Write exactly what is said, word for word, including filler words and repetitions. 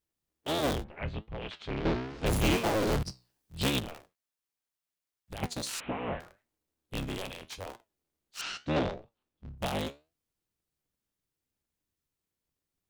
old as opposed to the old Gino. That's a star in the N H L. Still, by